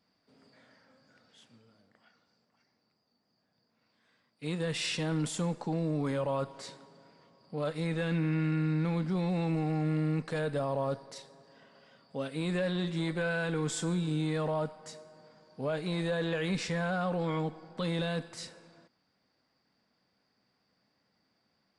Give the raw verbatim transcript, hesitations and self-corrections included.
إذا الشمس كورت وإذا النجوم انكدرت وإذا الجبال سيرت وإذا العشار عطلت